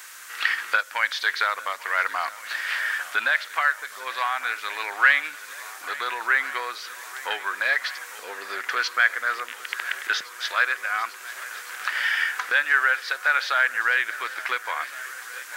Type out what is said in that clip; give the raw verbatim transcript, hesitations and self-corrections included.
That point sticks out about the right amount. The next part that goes on is a little ring. The little ring goes over next, over the twist mechanism. Just slide it down. Then you're ready, set that aside and you're ready to put the clip on.